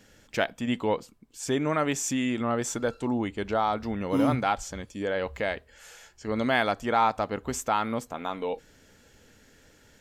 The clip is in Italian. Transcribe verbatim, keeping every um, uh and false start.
Cioè, ti dico, se non avessi non avesse detto lui che già a giugno voleva mm. andarsene, ti direi ok. Secondo me la tirata per quest'anno sta andando